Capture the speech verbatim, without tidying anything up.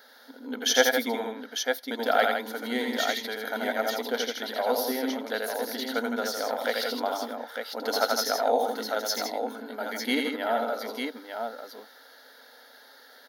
Eine Beschäftigung, eine Beschäftigung mit der eigenen Familiengeschichte kann ja ganz unterschiedlich aussehen und letztendlich können das ja auch Rechte machen. Und das hat es ja auch, das hat es ja auch immer gegeben, ja, also gegeben, ja, also